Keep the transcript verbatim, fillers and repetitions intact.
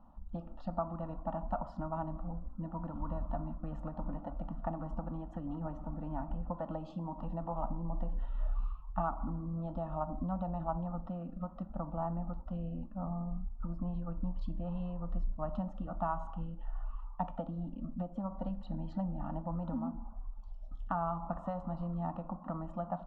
jak třeba bude vypadat ta osnova, nebo, nebo kdo bude tam, jako jestli to bude detektivka, nebo jestli to bude něco jiného, jestli to bude nějaký jako vedlejší motiv nebo hlavní motiv. A mě jde, hlavně, no jde mi hlavně o ty, o ty problémy, o ty uh, různé životní příběhy, o ty společenské otázky, a který, věci, o kterých přemýšlím já nebo my doma. Mm. A pak se je snažím nějak jako promyslet a